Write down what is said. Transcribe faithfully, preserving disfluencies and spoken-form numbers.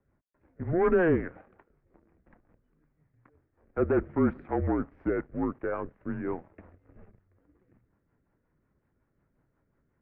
Good morning. How'd that first homework set work out for you?